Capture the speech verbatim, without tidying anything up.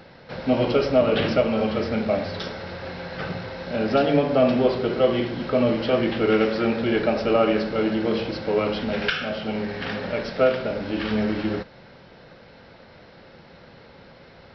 Nowoczesna lewica w nowoczesnym państwie. Zanim oddam głos Piotrowi Ikonowiczowi, który reprezentuje Kancelarię Sprawiedliwości Społecznej, jest naszym ekspertem w dziedzinie ludzi